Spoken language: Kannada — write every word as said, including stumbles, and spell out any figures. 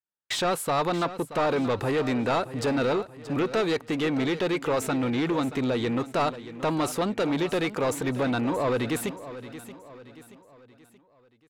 ಸಾವನ್ನಪ್ಪುತ್ತಾರೆಂಬ ಭಯದಿಂದ ಜನರಲ್ ಮೃತ ವ್ಯಕ್ತಿಗೆ ಮಿಲಿಟರಿ ಕ್ರಾಸ್ ಅನ್ನು ನೀಡುವಂತಿಲ್ಲ ಎನ್ನುತ್ತಾ ತಮ್ಮ ಸ್ವಂತ ಮಿಲಿಟರಿ ಕ್ರಾಸ್ ರಿಬ್ಬನ್ ಅನ್ನು ಅವರಿಗೆ ಸಿಕ್